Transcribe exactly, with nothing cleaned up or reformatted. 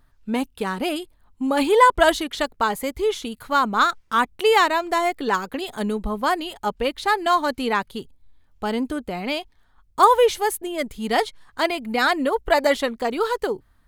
મેં ક્યારેય મહિલા પ્રશિક્ષક પાસેથી શીખવામાં આટલી આરામદાયક લાગણી અનુભવવાની અપેક્ષા નહોતી રાખી, પરંતુ તેણે અવિશ્વસનીય ધીરજ અને જ્ઞાનનું પ્રદર્શન કર્યું હતું.